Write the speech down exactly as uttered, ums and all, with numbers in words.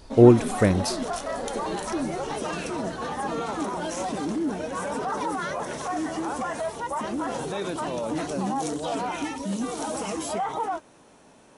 old friends.